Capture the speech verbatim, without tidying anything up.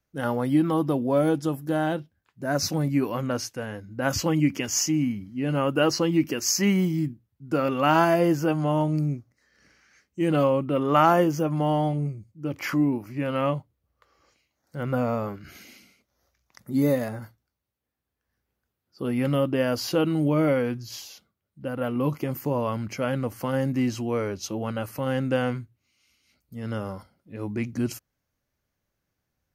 Now, when you know the words of God, that's when you understand. That's when you can see, you know, that's when you can see the lies among, you know, the lies among the truth, you know. And, um, yeah. So, you know, there are certain words that I'm looking for. I'm trying to find these words. So when I find them, you know, it'll be good.